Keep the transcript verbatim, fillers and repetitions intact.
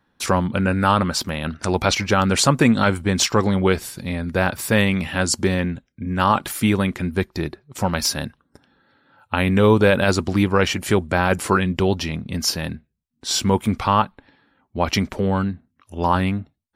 It's from an anonymous man. Hello, Pastor John. There's something I've been struggling with, and that thing has been not feeling convicted for my sin. I know that as a believer, I should feel bad for indulging in sin. Smoking pot, watching porn, lying,